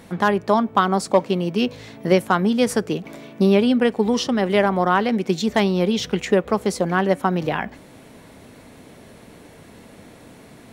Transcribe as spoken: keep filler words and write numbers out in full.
Antarit ton Panos Kokinidi dhe familjes së tij, një njeri i mrekullueshëm me vlera morale mbi të gjitha, një njeri i shkëlqyer profesional dhe familjar.